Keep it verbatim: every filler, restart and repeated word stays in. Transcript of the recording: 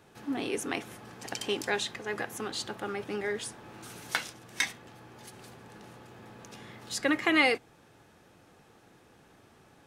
I'm going to use my paintbrush because I've got so much stuff on my fingers. Just going to kind of